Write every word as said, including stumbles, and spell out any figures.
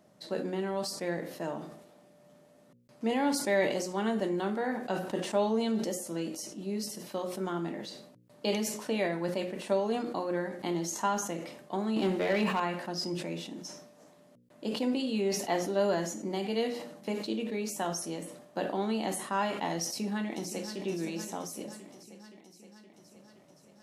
with mineral spirit fill. Mineral spirit is one of the number of petroleum distillates used to fill thermometers. It is clear with a petroleum odor and is toxic only in very high concentrations. It can be used as low as negative fifty degrees Celsius, but only as high as two hundred sixty degrees Celsius.